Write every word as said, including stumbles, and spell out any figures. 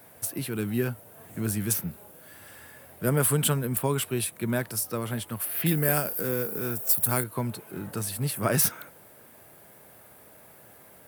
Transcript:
was ich oder wir über sie wissen. Wir haben ja vorhin schon im Vorgespräch gemerkt, dass da wahrscheinlich noch viel mehr äh, zutage kommt, äh, dass ich nicht weiß.